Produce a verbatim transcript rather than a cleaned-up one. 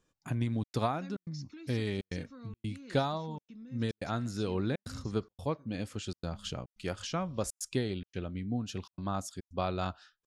אני מוטרד בעיקר מלאן זה הולך ופחות מאיפה שזה עכשיו. כי עכשיו בסקייל של המימון של חמאס, חיזבאללה,